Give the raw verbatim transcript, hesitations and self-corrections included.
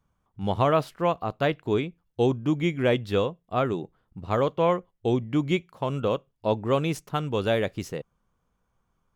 মহাৰাষ্ট্ৰ আটাইতকৈ ঔদ্যোগিক ৰাজ্য আৰু ভাৰতৰ ঔদ্যোগিক খণ্ডত অগ্ৰণী স্থান বজাই ৰাখিছে।